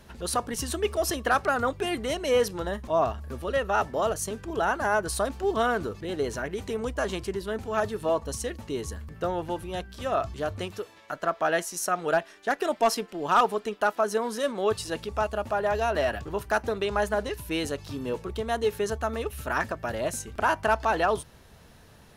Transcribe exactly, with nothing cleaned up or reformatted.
Eu só preciso me concentrar pra não perder mesmo, né? Ó, eu vou levar a bola sem pular nada, só empurrando. Beleza, ali tem muita gente, eles vão empurrar de volta, certeza. Então eu vou vir aqui, ó, já tento atrapalhar esse samurai. Já que eu não posso empurrar, eu vou tentar fazer uns emotes aqui pra atrapalhar a galera. Eu vou ficar também mais na defesa aqui, meu, porque minha defesa tá meio fraca, parece. Pra atrapalhar os...